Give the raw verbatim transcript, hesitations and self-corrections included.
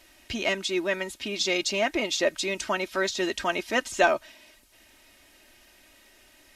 P M G Women's P G A Championship, June twenty-first to the twenty-fifth. So